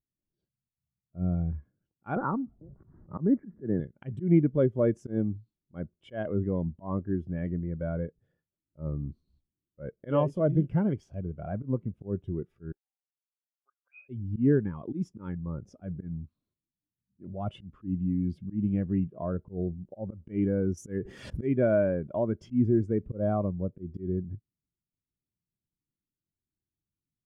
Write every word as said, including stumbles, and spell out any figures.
Uh, I, I'm I'm interested in it. I do need to play Flight Sim. My chat was going bonkers, nagging me about it. Um, but and yeah, also I've been kind of excited about it. I've been looking forward to it for a year now, at least nine months. I've been watching previews, reading every article, all the betas, they uh, all the teasers they put out on what they did in.